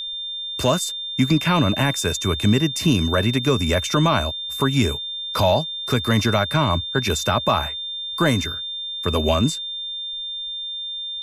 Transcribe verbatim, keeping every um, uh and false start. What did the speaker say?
Plus, you can count on access to a committed team ready to go the extra mile for you. Call, click Grainger dot com, or just stop by. Grainger, for the ones